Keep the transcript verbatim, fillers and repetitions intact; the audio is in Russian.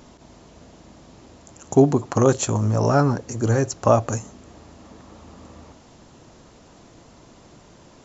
кубок прочего милана играет с папой